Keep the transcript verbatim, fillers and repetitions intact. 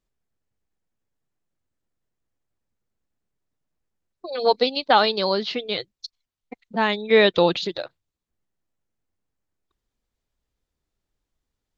嗯，我比你早一年，我是去年三月多去的。